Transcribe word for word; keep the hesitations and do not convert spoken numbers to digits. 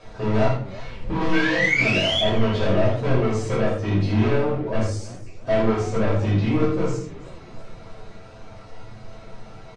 المجالات الاستراتيجية الاستراتيجية